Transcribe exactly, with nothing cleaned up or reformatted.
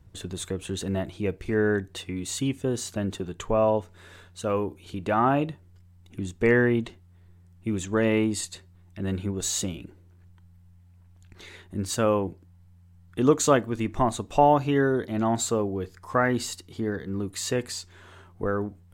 of the scriptures, in that he appeared to Cephas, then to the twelve. So he died, he was buried, he was raised, and then he was seen. And so it looks like with the Apostle Paul here, and also with Christ here in Luke six, where